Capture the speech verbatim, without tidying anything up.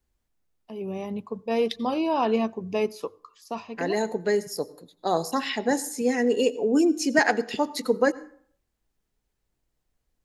أيوه، يعني كوباية مَيّة عليها كوباية سُكّر، صح كده؟ عليها كوباية سُكّر، آه صح، بس يعني إيه وأنتِ بقى بتحطّي كوباية